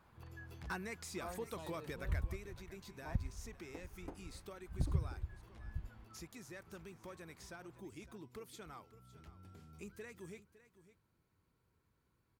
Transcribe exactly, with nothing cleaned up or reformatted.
Anexe a fotocópia da carteira de identidade, C P F e histórico escolar. Se quiser, também pode anexar o currículo profissional. Entregue o re...